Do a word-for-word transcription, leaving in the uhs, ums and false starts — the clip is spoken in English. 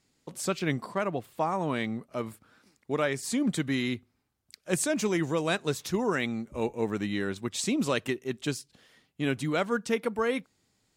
such an incredible following of what I assume to be essentially relentless touring o- over the years, which seems like it, it just, you know, do you ever take a break?